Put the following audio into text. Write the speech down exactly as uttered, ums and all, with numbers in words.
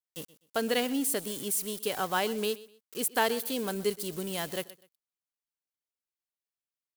پندرہویں صدی عیسوی کے اوائل میں اس تاریخی مندر کی بنیاد رکھی۔